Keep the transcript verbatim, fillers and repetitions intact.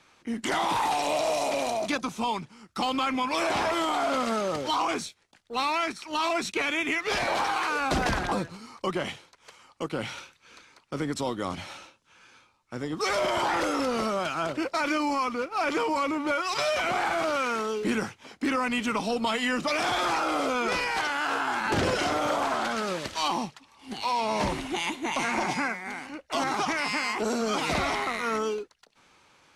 Get the phone. Call nine one one. Lois! Lois! Lois, get in here! Okay. Okay. I think it's all gone. I think it's... I don't want to. I don't want to... Peter! Peter, I need you to hold my ears. Oh! Oh!